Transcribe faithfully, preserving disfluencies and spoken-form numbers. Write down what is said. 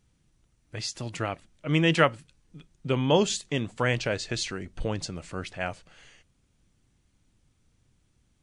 They still dropped. I mean, they dropped the most in franchise history points in the first half.